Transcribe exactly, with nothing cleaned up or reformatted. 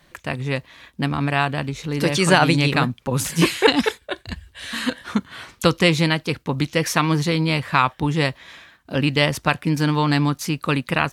takže nemám ráda, když lidé chodí závidíme. Někam pozdě. Totéž, že na těch pobytech samozřejmě chápu, že lidé s Parkinsonovou nemocí kolikrát